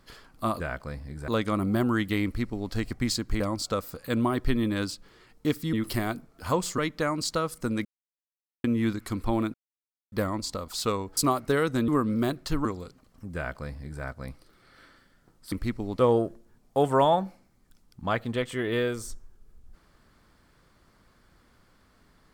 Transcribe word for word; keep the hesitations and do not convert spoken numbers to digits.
Uh, exactly, exactly. Like on a memory game, people will take a piece of paper down stuff. And my opinion is, if you, you can't house write down stuff, then the game you the component down stuff. So it's not there, then you were meant to rule it. Exactly, exactly. Some people will. So overall, my conjecture is